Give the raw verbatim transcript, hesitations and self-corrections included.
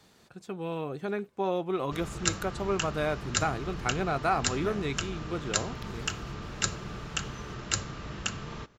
그렇죠. 뭐 현행법을 어겼으니까 처벌받아야 된다. 이건 당연하다. 뭐 이런 얘기인 거죠. 예.